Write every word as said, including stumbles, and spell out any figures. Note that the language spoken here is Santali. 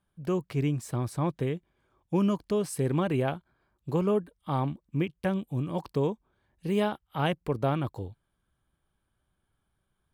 ᱫᱚ ᱠᱤᱨᱤᱧ ᱥᱟᱣ ᱥᱟᱣᱛᱮ ᱩᱱ ᱚᱠᱛᱚ ᱥᱮᱨᱢᱟ ᱨᱮᱭᱟᱜ ᱜᱚᱞᱚᱰ ᱟᱢ ᱢᱤᱫᱴᱟᱝ ᱩᱱ ᱚᱠᱛᱚ ᱨᱮᱭᱟᱜ ᱟᱭ ᱯᱨᱚᱫᱟᱱ ᱟᱠᱚ ᱾